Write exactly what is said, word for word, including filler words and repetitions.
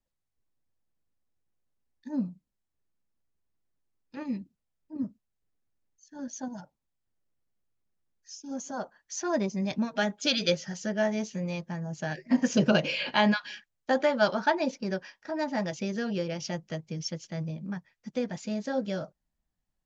うん、うん、うん。そうそう。そうそう。そうですね。もうバッチリです。さすがですね、かなさん。すごい。あの、例えばわかんないですけど、かなさんが製造業いらっしゃったっておっしゃってたんで、まあ、例えば製造業